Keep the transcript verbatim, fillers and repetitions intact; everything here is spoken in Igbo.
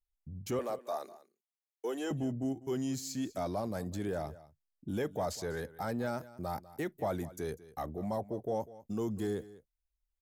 Jonathan, onye bụbu onyeisi ala Naịjirịa, lekwasịrị anya na ịkwalite agụmakwụkwọ n'oge